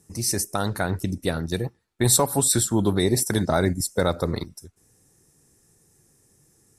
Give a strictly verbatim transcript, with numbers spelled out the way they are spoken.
sentisse stanca anche di piangere, pensò fosse suo dovere stridare disperatamente.